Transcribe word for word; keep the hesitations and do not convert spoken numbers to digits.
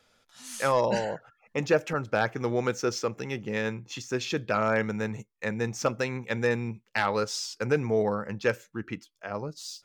Oh, and Jeff turns back, and the woman says something again. She says Shadime, and then and then something, and then Alice, and then more. And Jeff repeats, Alice?